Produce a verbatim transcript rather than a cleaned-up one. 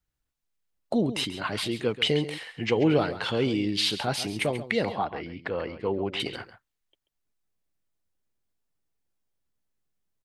固体呢，还是一个偏柔软，可以使它形状变化的一个一个物体呢？